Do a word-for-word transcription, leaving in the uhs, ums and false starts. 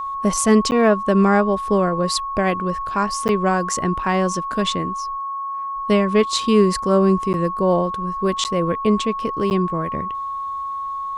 The center of the marble floor was spread with costly rugs and piles of cushions, their rich hues glowing through the gold with which they were intricately embroidered.